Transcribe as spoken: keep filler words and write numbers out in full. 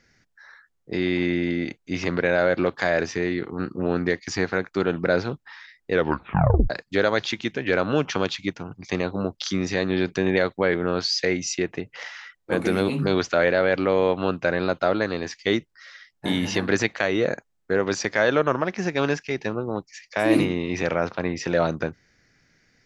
y, y siempre era verlo caerse. Y un, hubo un día que se fracturó el brazo. Era, por- yo era más chiquito, yo era mucho más chiquito. Él tenía como quince años, yo tendría por ahí unos seis siete. Pero Ok. entonces me, me gustaba ir a verlo montar en la tabla, en el skate, y siempre se caía. Pero pues se cae lo normal que se cae un skate, ¿no? Como que se caen Sí. y, y se raspan y se levantan.